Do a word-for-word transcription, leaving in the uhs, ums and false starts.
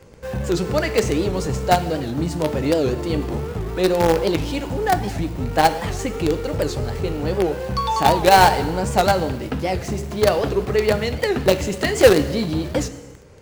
Se supone que seguimos estando en el mismo periodo de tiempo, pero elegir una dificultad hace que otro personaje nuevo salga en una sala donde ya existía otro previamente. La existencia de Gigi es